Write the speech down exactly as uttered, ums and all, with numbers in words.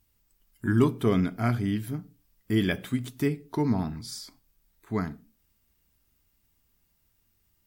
L'automne arrive et la tweetée commence. Point.